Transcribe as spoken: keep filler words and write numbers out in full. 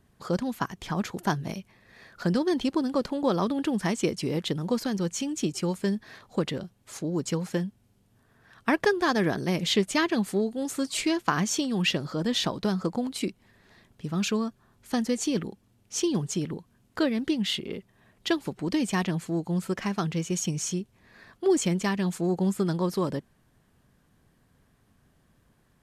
合同法调处范围，很多问题不能够通过劳动仲裁解决，只能够算作经济纠纷或者服务纠纷。而更大的软肋是家政服务公司缺乏信用审核的手段和工具，比方说犯罪记录、信用记录、个人病史，政府不对家政服务公司开放这些信息。目前家政服务公司能够做的